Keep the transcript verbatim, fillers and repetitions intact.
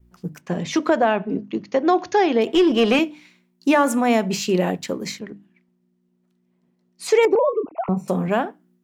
sıcaklıkta, şu kadar büyüklükte nokta ile ilgili yazmaya bir şeyler çalışırlar. Süre dolduktan sonra